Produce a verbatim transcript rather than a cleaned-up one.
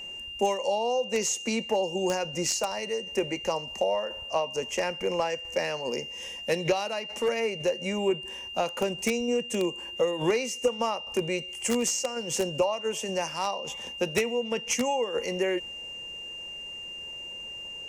for all these people who have decided to become part of the Champion Life family. And God, I pray that you would uh, continue to uh, raise them up to be true sons and daughters in the house, that they will mature in their